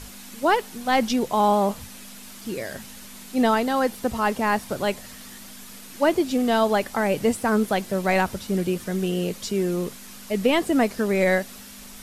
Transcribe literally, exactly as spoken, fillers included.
what led you all here? You know, I know it's the podcast, but like, what did you know, like, all right, this sounds like the right opportunity for me to advance in my career,